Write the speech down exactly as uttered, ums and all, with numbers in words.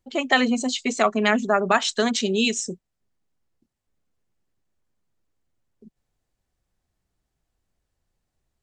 que a inteligência artificial tem me ajudado bastante nisso.